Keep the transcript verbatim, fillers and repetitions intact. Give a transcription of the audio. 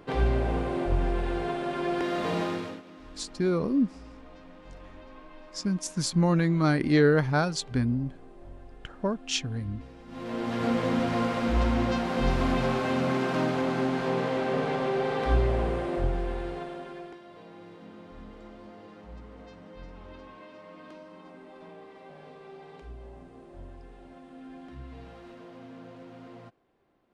Still, since this morning my ear has been torturing.